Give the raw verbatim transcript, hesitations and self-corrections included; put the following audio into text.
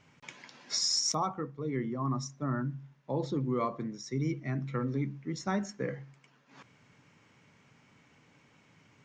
Soccer player Jonas Stern also grew up in the city and currently resides there.